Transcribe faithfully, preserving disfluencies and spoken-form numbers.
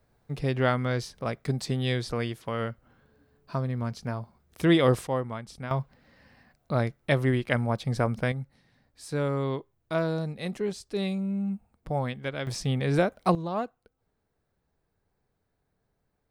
K-dramas like continuously for how many months now? Three or four months now. Like every week I'm watching something. So an interesting point that I've seen is that a lot